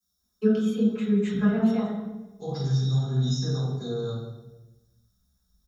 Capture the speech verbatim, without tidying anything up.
Et au lycée, tu, tu peux rien faire. Ok, je suis dans le lycée, donc euh,